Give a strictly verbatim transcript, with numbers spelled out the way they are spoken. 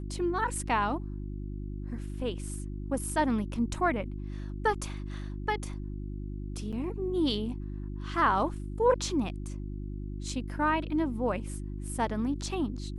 To Moscow? Her face was suddenly contorted. But, but, dear me, how fortunate! She cried in a voice suddenly changed.